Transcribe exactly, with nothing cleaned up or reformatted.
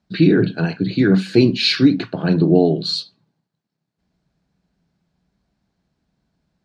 appeared, and I could hear a faint shriek behind the walls.